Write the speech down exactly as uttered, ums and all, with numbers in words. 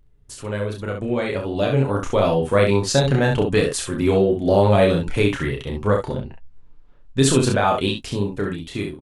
when I was but a boy of eleven or twelve, writing sentimental bits for the old Long Island Patriot in Brooklyn. This was about eighteen thirty-two.